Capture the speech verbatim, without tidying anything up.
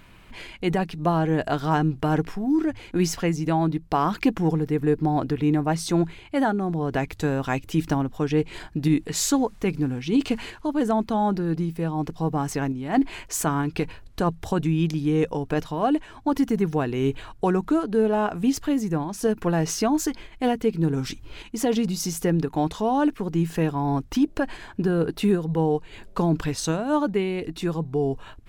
Et Akbar Rambarpour, vice-président du Parc pour le développement de l'innovation et d'un nombre d'acteurs actifs dans le projet du saut technologique, représentant de différentes provinces iraniennes, cinq top produits liés au pétrole ont été dévoilés au locaux de la vice-présidence pour la science et la technologie. Il s'agit du système de contrôle pour différents types de turbocompresseurs, des turbopompiers